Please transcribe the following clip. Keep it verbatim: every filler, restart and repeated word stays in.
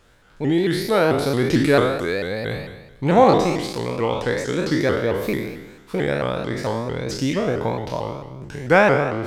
Och ni lyssnar så vi tycker att eh, ni har en tips på några bra träd. Så vi tycker att vi har fel. Får ni gärna liksom skriva det i kommentarer. Där